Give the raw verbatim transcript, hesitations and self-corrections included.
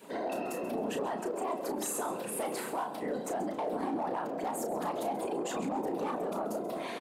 Bonjour à toutes et à tous. Cette fois, l'automne est vraiment là. Place aux raquettes et au changement de garde-robe.